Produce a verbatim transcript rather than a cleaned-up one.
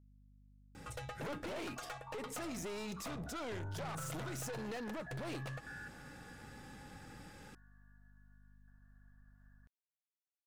Repeat. It's easy to do. Just listen and repeat.